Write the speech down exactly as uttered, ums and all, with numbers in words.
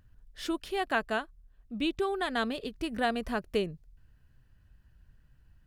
সুখিয়া কাকা বিটৌনা নামে একটি গ্রামে থাকতেন।